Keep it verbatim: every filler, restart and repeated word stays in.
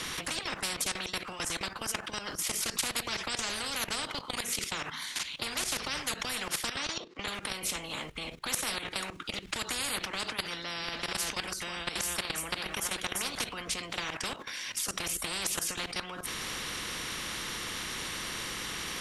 Prima pensi a mille cose, ma cosa può, se succede qualcosa allora dopo come si fa? Invece quando poi lo fai non pensi a niente. Questo è, è un, il potere proprio del, dello sport estremo, no? Perché sei talmente concentrato su te stesso, sulle tue emozioni.